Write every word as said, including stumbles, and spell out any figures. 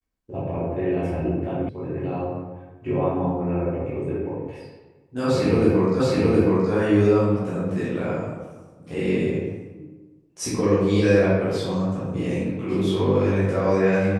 la parte de la salud también por ese lado. Yo amo, la verdad, los deportes. No, sí, los deportes, sí, los deportes ayudan bastante en la eh, psicología de las personas también, incluso el estado de ánimo.